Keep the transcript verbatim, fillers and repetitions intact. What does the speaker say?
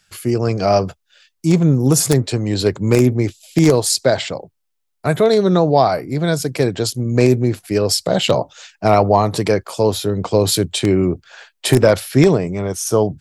feeling of even listening to music made me feel special. I don't even know why. Even as a kid, it just made me feel special. And I wanted to get closer and closer to, to that feeling. And it's still